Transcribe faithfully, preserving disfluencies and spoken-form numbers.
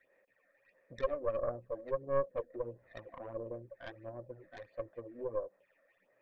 They were also younger settlers from Ireland and northern and central Europe.